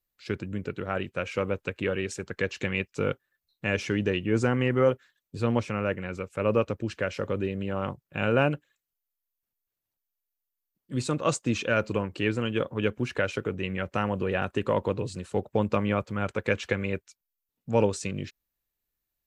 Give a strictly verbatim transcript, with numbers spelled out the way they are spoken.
sőt egy büntetőhárítással vette ki a részét a Kecskemét első idei győzelméből, viszont most jön a legnehezebb feladat a Puskás Akadémia ellen. Viszont azt is el tudom képzelni, hogy a, hogy a Puskás Akadémia támadó játéka akadozni fog pont amiatt, mert a Kecskemét valószínű